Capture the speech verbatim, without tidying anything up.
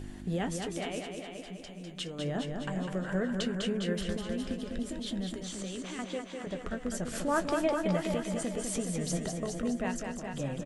Yesterday, continued Julia, I overheard two juniors plotting to get possession of the same hatchet for the purpose of flaunting it in the faces of the seniors at the opening basketball game.